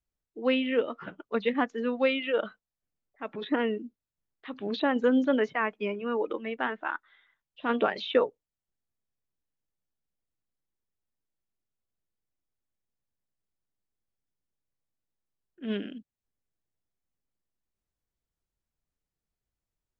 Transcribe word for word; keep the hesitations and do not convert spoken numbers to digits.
微热，我觉得它只是微热，它不算它不算真正的夏天，因为我都没办法穿短袖。嗯